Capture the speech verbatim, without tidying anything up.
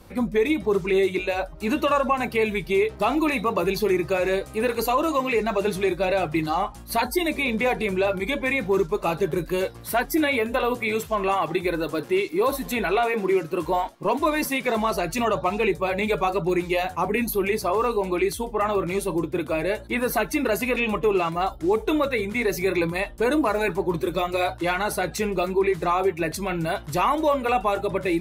பெரிய பொறுப்புலயே இல்ல. இது தொடர்பான கேள்விக்கு கங்குலி இப்ப பதில் சொல்லியிருக்காரு. இதற்கு சௌரவ் கங்குலி என்ன பதில் சொல்லியிருக்காரு அப்படின்னா, சச்சினுக்கு இந்தியா டீம்ல மிகப்பெரிய பொறுப்பு காத்துட்டு இருக்கு. சச்சினை எந்த அளவுக்கு யூஸ் பண்ணலாம் அப்படிங்கறத பத்தி யோசிச்சு நல்லாவே முடிவெடுத்திருக்கோம். ரொம்பவே சீக்கிரமா சச்சினோட பங்களிப்பை நீங்க பார்க்க போறீங்க அப்படின்னு சொல்லி சௌரவ் கங்குலி சூப்பரான ஒரு நியூஸ் கொடுத்திருக்காரு. இது சச்சின் ரசிகர்கள் மட்டும் இல்லாம ஒட்டுமொத்த இந்திய ரசிகர்களுமே பெரும் வரவேற்பு கொடுத்திருக்காங்க. ஏன்னா சச்சின், கங்குலி, டிராவிட், லட்சுமண் ஜாம்போன்களா பார்க்கப்பட்ட